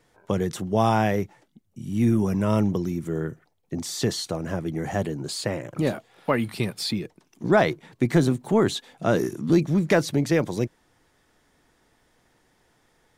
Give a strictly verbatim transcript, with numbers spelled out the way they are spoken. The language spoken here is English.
but it's why you, a non-believer, insist on having your head in the sand. Yeah, why you can't see it. Right, because of course, uh, like we've got some examples. Like